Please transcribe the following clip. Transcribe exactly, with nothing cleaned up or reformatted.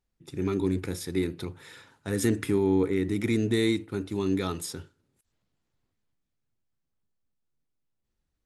ti rimangono impresse dentro. Ad esempio, eh, dei Green Day ventuno Guns.